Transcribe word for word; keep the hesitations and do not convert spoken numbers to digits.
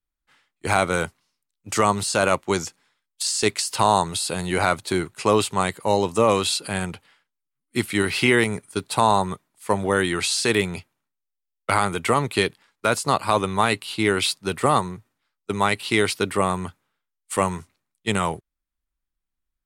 you have a drum setup with six toms and you have to close mic all of those. And if you're hearing the tom from where you're sitting behind the drum kit, that's not how the mic hears the drum. The mic hears the drum from, you know,